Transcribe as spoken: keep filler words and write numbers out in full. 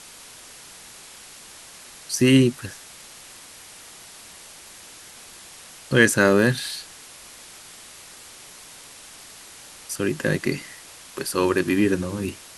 Sí, pues, pues a ver, pues ahorita hay que pues sobrevivir, ¿no? Y